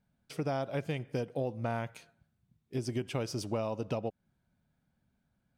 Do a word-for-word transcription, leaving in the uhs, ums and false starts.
for that. I think that Old Mac is a good choice as well. The double